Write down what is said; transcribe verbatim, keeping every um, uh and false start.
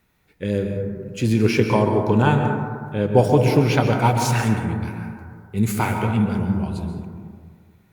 چیزی رو شکار بکنن با خودشون شب قبل سنگ میبرن، یعنی فردا این برام لازمه.